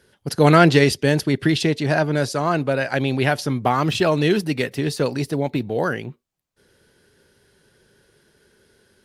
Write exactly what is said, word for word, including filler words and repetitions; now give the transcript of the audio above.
What's going on, Jay Spence? We appreciate you having us on, but I mean, we have some bombshell news to get to, so at least it won't be boring.